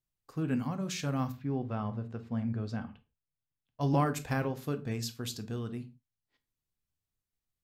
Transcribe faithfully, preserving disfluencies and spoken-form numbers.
Include an auto shut-off fuel valve if the flame goes out. A large paddle foot base for stability.